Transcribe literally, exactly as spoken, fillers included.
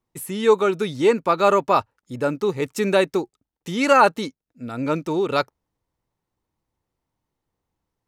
ಸಿ.ಇ.ಒ.ಗಳ್ದು ಏನ್ ಪಗಾರೋಪ, ಇದಂತೂ ಹೆಚ್ಚಿಂದಾಯ್ತು, ತೀರಾ ಅತಿ, ನಂಗಂತೂ ರಕ್ತ